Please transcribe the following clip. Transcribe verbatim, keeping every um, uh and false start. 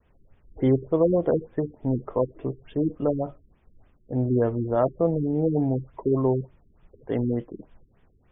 Pietro estis mikroplustrebla en lia vizaĝo neniu muskolo tremetis.